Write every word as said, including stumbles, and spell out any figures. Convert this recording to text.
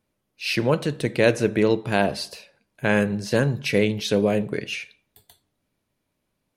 She wanted to get the bill passed and then change the language.